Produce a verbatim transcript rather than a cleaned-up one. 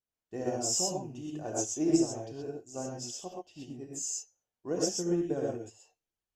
Der Song dient als B-Seite seines Top-Ten-Hits "Raspberry Beret".